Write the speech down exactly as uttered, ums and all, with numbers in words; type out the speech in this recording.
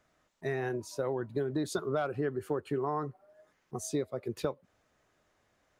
And so we're going to do something about it here before too long. Let's see if I can tilt